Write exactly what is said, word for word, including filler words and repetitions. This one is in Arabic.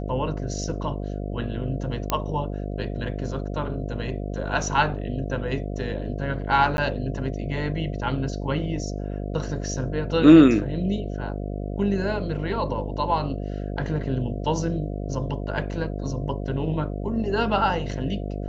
اتطورت للثقة، وإن أنت بقيت أقوى، بقيت مركّز أكتر، أنت بقيت أسعد، إن أنت بقيت إنتاجك أعلى، إن أنت بقيت إيجابي، بتعامل الناس كويس، طاقتك السلبية طلعت، إمم. فاهمني؟ فكل ده من الرياضة، وطبعًا أكلك اللي منتظم، ضبّطت أكلك، ضبّطت نومك، كل ده بقى هيخلّيك